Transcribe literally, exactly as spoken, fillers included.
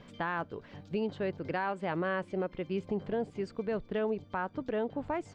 estado. vinte e oito graus é a máxima prevista em Francisco Beltrão e Pato Branco faz